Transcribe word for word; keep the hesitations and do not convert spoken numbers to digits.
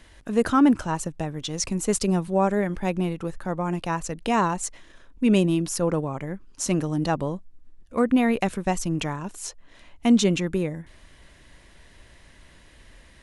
The common class of beverages, consisting of water impregnated with carbonic acid gas, we may name soda water, single and double, ordinary effervescing draughts, and ginger beer.